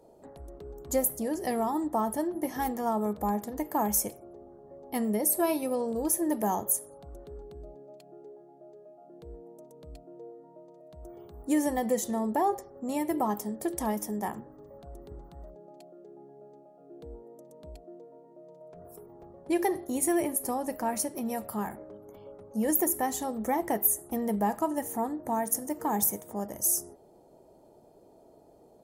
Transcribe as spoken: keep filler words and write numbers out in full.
Just use a round button behind the lower part of the car seat. In this way you will loosen the belts. Use an additional belt near the button to tighten them. You can easily install the car seat in your car. Use the special brackets in the back of the front parts of the car seat for this.